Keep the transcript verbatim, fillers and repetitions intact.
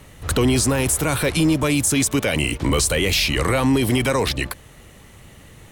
Кто не знает страха и не боится испытаний. Настоящий рамный внедорожник.